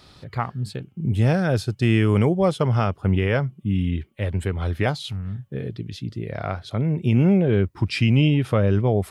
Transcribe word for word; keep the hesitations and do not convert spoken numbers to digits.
af Carmen selv? Ja, altså det er jo en opera, som har premiere i atten femoghalvfjerds. Mm. Det vil sige, det er sådan inden Puccini for alvor